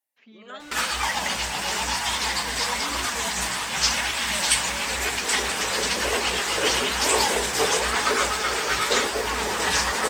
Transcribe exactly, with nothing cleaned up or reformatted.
Film. Non